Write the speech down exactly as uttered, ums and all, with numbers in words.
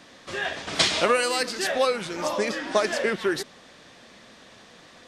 Everybody likes explosions. These light tubes are